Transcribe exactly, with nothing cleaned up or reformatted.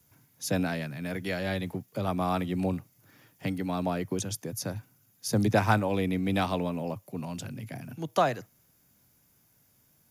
sen äijän energia jäi niinku elämään ainakin mun henkimaailmaa ikuisesti, että se, se mitä hän oli, niin minä haluan olla, kun on sen ikäinen. Mut taidot.